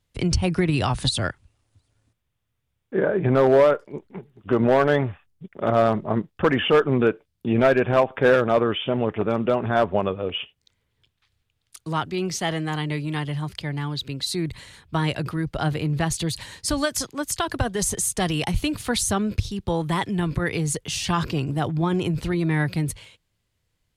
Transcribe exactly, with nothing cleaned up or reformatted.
integrity officer? Yeah, you know what? Good morning. Um, I'm pretty certain that United Healthcare and others similar to them don't have one of those. A lot being said in that. I know United Healthcare now is being sued by a group of investors. So let's let's talk about this study. I think for some people that number is shocking, that one in three Americans